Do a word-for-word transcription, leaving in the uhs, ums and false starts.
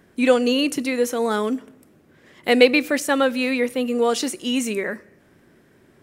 You don't need to do this alone. And maybe for some of you, you're thinking, well, it's just easier.